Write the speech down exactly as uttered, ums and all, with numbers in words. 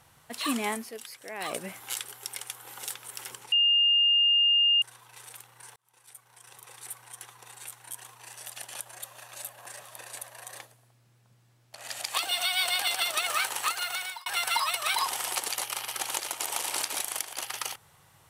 watching and subscribe.